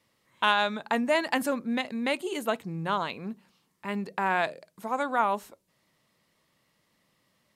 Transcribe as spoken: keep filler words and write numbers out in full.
Um, and then, and so Me- Meggie is like nine, and uh, Father Ralph